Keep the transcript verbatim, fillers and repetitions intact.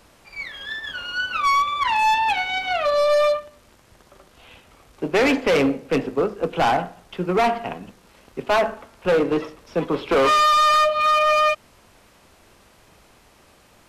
The very same principles apply to the right hand. If I play this simple stroke,